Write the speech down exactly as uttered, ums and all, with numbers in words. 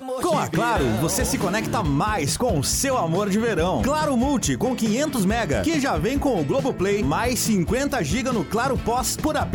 Com a Claro, você se conecta mais com o seu amor de verão. Claro Multi com quinhentos mega, que já vem com o Globoplay, mais cinquenta gigas no Claro Pós por apenas